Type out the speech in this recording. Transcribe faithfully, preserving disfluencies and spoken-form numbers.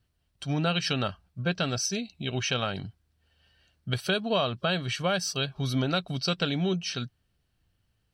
תמונה ראשונה, בית הנשיא, ירושלים. בפברואר אלפיים שבע עשרה הוזמנה קבוצת הלימוד של